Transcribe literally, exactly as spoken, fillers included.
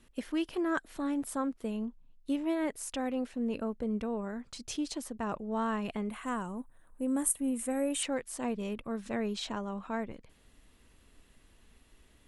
If we cannot find something, even at starting from the open door, to teach us about why and how, we must be very short-sighted or very shallow-hearted.